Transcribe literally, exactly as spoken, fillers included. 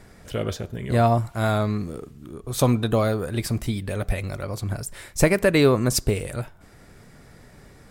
för översättning. Ja, ja um, som det då är liksom tid eller pengar eller vad som helst. Säkert är det ju med spel.